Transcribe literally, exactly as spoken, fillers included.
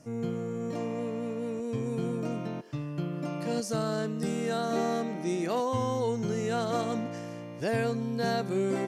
'Cause I'm the um, the only um, there'll never